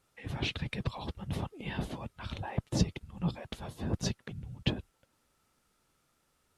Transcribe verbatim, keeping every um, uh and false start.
Auf selber Strecke braucht man von Erfurt nach Leipzig nur noch etwa vierzig Minuten.